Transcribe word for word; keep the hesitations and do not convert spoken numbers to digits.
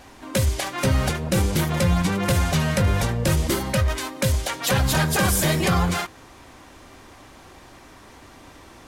Cha, cha, cha, señor.